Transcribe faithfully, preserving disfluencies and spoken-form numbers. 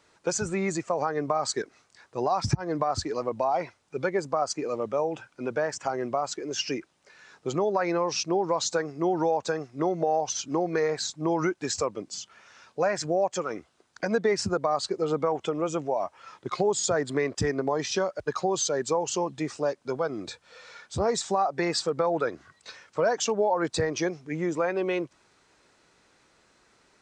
This is the Easy Fill hanging basket. The last hanging basket you'll ever buy, the biggest basket you'll ever build, and the best hanging basket in the street. There's no liners, no rusting, no rotting, no moss, no mess, no root disturbance. Less watering. In the base of the basket there's a built-in reservoir. The closed sides maintain the moisture and the closed sides also deflect the wind. It's a nice flat base for building. For extra water retention we use Lenamain